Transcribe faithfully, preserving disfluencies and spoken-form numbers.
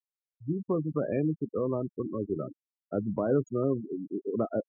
super, super ähnlich mit Irland und Neuseeland. Also beides, ne, oder